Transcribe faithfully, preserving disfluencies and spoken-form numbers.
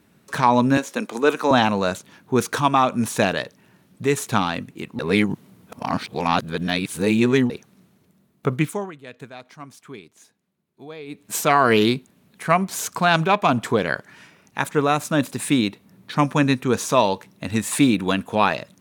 columnist and political analyst who has come out and said it. This time, it really... But before we get to that, Trump's tweets. Wait, sorry. Trump's clammed up on Twitter. After last night's defeat, Trump went into a sulk and his feed went quiet.